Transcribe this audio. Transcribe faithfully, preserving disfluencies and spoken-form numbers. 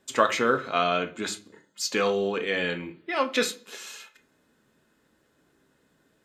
structure, uh, just still in, you know, just